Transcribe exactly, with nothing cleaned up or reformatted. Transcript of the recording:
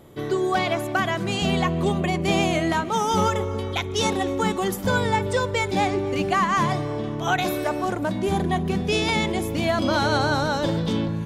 Tú eres para mí la cumbre del amor, la tierra, el fuego, el sol, la lluvia en el trigal, por esa forma tierna que tienes de amar.